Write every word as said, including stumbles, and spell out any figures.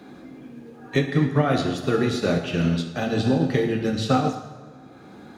It comprises thirty sections and is located in South